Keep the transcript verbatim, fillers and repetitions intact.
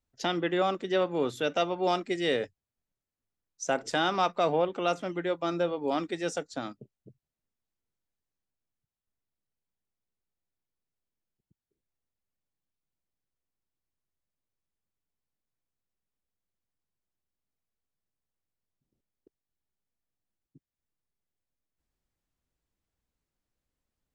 सक्षम video on कीजिए बाबू। श्वेता बाबू on कीजिए। सक्षम आपका होल क्लास में वीडियो बंद है बाबू, ऑन कीजिए सक्षम।